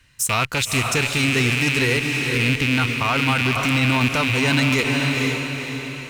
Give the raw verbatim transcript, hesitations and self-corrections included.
ಸಾಕಷ್ಟು ಎಚ್ಚರಿಕೆಯಿಂದ ಇರ್ದಿದ್ರೆ ಪೇಂಟಿಂಗ್ನ ಹಾಳು ಮಾಡಿಬಿಡ್ತೀನೇನೋ ಅಂತ ಭಯ ನನಗೆ.